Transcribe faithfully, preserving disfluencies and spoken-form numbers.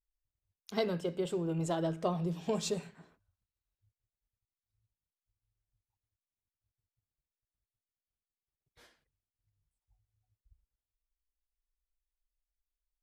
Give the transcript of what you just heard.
E non ti è piaciuto, mi sa, dal tono di voce.